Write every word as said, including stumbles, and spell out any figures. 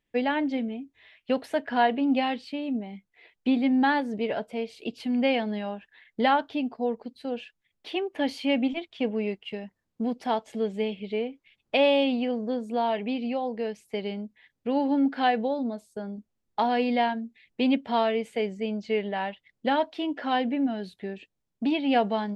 Eğlence mi, yoksa kalbin gerçeği mi? Bilinmez bir ateş içimde yanıyor. Lakin korkutur. Kim taşıyabilir ki bu yükü? Bu tatlı zehri. Ey yıldızlar, bir yol gösterin. Ruhum kaybolmasın. Ailem beni Paris'e zincirler. Lakin kalbim özgür. Bir yabancı